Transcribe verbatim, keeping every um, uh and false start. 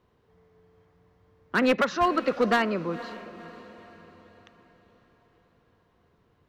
А не пошел бы ты куда-нибудь?